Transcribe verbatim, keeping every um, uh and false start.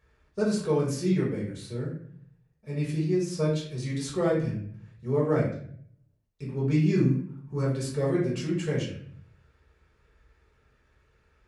Let us go and see your beggar, sir, and if he is such as you describe him, you are right. It will be you who have discovered the true treasure.